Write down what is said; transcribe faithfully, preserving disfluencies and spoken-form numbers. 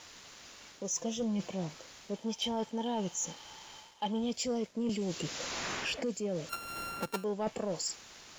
Вот скажи мне правду. Вот мне человек нравится, а меня человек не любит. Что делать? Это был вопрос.